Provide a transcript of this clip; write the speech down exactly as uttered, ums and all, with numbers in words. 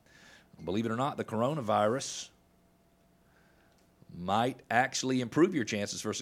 Believe it or not, the coronavirus might actually improve your chances for